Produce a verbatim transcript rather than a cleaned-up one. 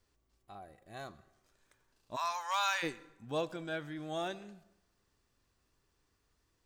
I am. All right. Welcome, everyone.